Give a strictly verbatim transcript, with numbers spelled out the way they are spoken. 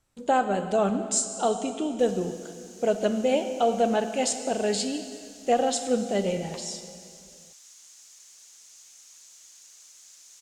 Portava, doncs, el títol de duc, però també el de marquès per regir terres frontereres.